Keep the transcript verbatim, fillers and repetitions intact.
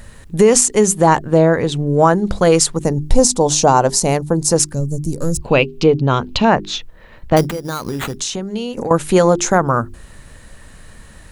This is that there is one place within pistol shot of San Francisco that the earthquake did not touch, that did not lose a chimney or feel a tremor.